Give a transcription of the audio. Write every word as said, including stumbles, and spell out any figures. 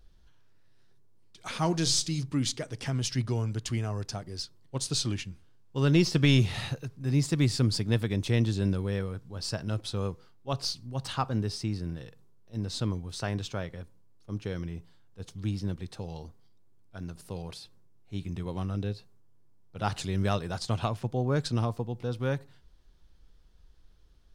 How does Steve Bruce get the chemistry going between our attackers? What's the solution? Well, there needs to be there needs to be some significant changes in the way we're, we're setting up. So what's what's happened this season in the summer? We've signed a striker from Germany that's reasonably tall, and they've thought he can do what Ronaldo did. But actually, in reality, that's not how football works and how football players work.